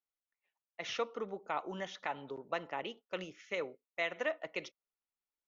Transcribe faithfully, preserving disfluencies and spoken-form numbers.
Això provocà un escàndol bancari que li féu perdre aquests diners.